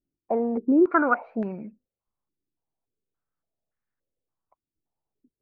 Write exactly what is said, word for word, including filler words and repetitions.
الاتنين كانوا وحشين.